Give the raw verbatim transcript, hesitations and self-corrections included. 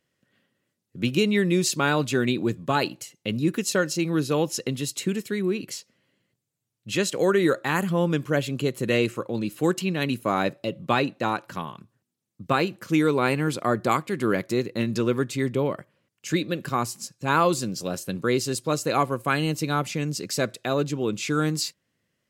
Begin your new smile journey with Byte, and you could start seeing results in just two to three weeks. Just order your at-home impression kit today for only fourteen ninety-five at byte dot com. Byte clear aligners are doctor-directed and delivered to your door. Treatment costs thousands less than braces, plus they offer financing options, accept eligible insurance.